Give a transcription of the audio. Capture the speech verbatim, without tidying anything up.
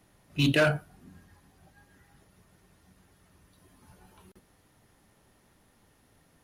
Peter.